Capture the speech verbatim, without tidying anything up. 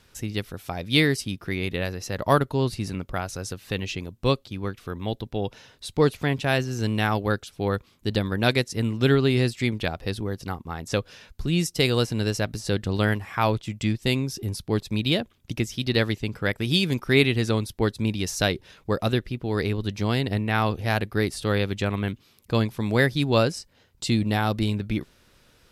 He did for five years. He created, as I said, articles. He's in the process of finishing a book. He worked for multiple sports franchises and now works for the Denver Nuggets in literally his dream job, his words, not mine. So please take a listen to this episode to learn how to do things in sports media, because he did everything correctly. He even created his own sports media site where other people were able to join, and now had a great story of a gentleman going from where he was to now being the beat